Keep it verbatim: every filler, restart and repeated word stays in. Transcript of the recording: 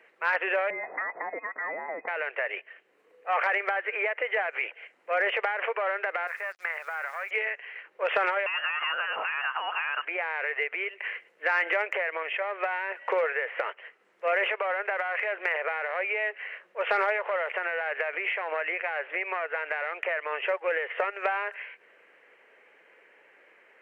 محدودهای کلانتری. آخرین وضعیت جوی: بارش برف و باران در برخی از محورهای استانهای اردبیل، زنجان، کرمانشاه و کردستان. بارش باران در برخی از محورهای استانهای خراسان رضوی، شمالی، قزوین، مازندران، کرمانشاه، گلستان و